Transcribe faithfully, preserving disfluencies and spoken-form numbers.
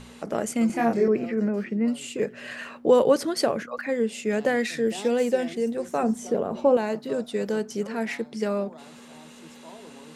好的，线下的我一直没有时间去。我我从小时候开始学，但是学了一段时间就放弃了。后来就觉得吉他是比较